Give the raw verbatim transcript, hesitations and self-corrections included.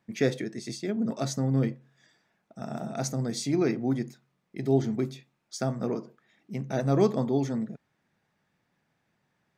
частью этой системы, но основной, основной силой будет и должен быть сам народ. И народ, он должен